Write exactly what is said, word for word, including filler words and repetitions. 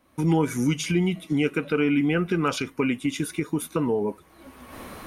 вновь вычленить некоторые элементы наших политических установок.